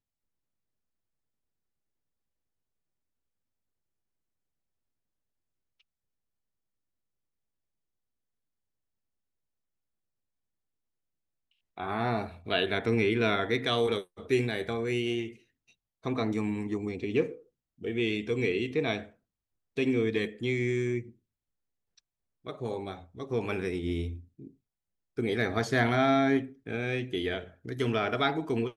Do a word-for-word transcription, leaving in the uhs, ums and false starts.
À, vậy là tôi nghĩ là cái câu đầu tiên này tôi không cần dùng dùng quyền trợ giúp, bởi vì tôi nghĩ thế này: tên người đẹp như Bác Hồ mà Bác Hồ mình thì tôi nghĩ là Hoa Sen nó ờ, chị ạ, nói chung là đáp án cuối cùng